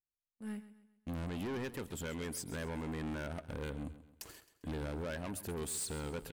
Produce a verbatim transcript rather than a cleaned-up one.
Nej. Mm, men djur heter ju ofta så. Jag minns när jag var med min äh, lilla dvärghamster hos äh,